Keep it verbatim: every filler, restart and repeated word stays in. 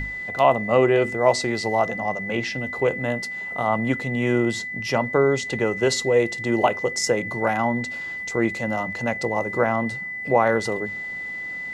Like automotive, they're also used a lot in automation equipment. Um, you can use jumpers to go this way to do, like, let's say ground, to where you can um, connect a lot of ground wires over.